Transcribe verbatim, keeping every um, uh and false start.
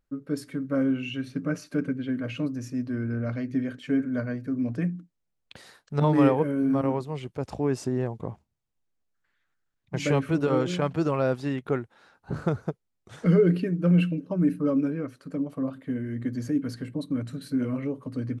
Parce que bah, je sais pas si toi, tu as déjà eu la chance d'essayer de, de la réalité virtuelle ou la réalité augmentée, Non, mais malheureux- euh, malheureusement, j'ai pas trop essayé encore. Je suis bah, un il peu faut de- je suis un vraiment... peu dans la vieille école. Ok, non mais je comprends, mais il faut, à mon avis, il va totalement falloir que, que tu essayes, parce que je pense qu'on a tous, euh, un jour, quand on était